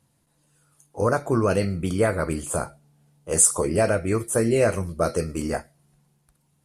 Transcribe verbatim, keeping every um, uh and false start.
Orakuluaren bila gabiltza, ez koilara bihurtzaile arrunt baten bila.